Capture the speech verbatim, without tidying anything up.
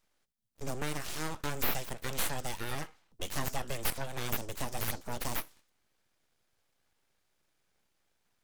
no matter how unsafe and unsure they are, because they're being scrutinized and because they're supported